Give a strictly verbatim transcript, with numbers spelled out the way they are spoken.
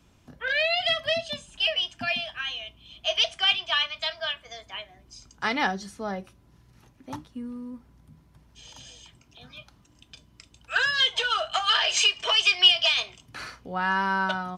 Which is scary. It's guarding iron. If it's guarding diamonds, I'm going for those diamonds. I know, just like, thank you. Oh, she poisoned me again. Wow.